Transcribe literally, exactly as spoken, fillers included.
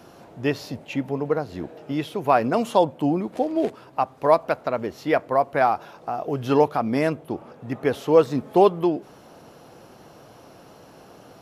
desse tipo no Brasil. E isso vai não só o túnel, como a própria travessia, a própria, a, o deslocamento de pessoas em todo